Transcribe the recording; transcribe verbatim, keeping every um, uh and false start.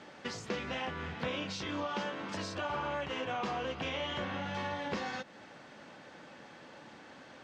This thing that makes you want to start it all again.